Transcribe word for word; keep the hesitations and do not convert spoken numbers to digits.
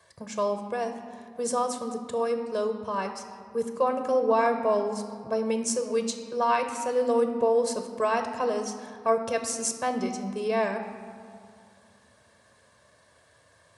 Control of breath results from the toy blowpipes with conical wire balls by means of which light celluloid balls of bright colors are kept suspended in the air.